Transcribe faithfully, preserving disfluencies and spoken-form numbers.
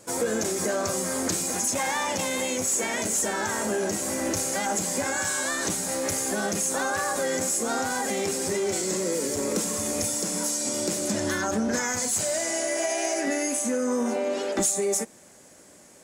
Belum percaya bisa sama. I've got love is always what it is. I'm not saving you.